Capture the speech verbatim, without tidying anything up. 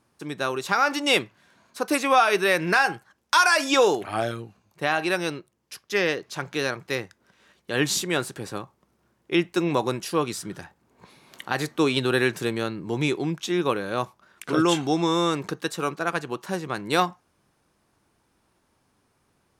좋습니다. 우리 장한지님, 서태지와 아이들의 난 알아요. 아유. 대학 일 학년 축제 장기자랑 때 열심히 연습해서 일 등 먹은 추억이 있습니다. 아직도 이 노래를 들으면 몸이 움찔거려요. 물론 그렇죠. 몸은 그때처럼 따라가지 못하지만요.